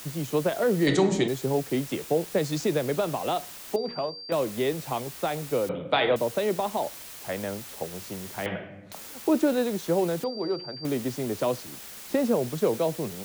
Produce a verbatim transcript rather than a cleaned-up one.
据说在二月中旬的时候可以解封，但是现在没办法了，封城要延长三个礼拜，要到三月八号才能重新开门。不过就在这个时候呢，中国又传出了一个新的消息。先前我不是有告诉您，